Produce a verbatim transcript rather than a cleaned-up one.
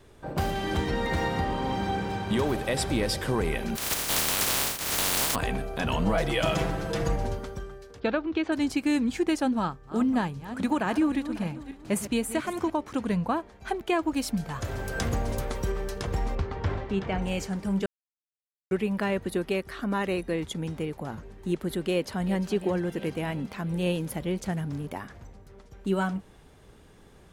You're with S B S Korean. and on radio. 여러분께서는 지금 휴대전화, 온라인, 그리고 라디오를 통해 에스비에스 한국어 프로그램과 함께하고 계십니다. 이 땅의 전통적 루링가의 부족의 카마렉을 주민들과 이 부족의 전현직 원로들에 대한 답례의 인사를 전합니다. 이와 함께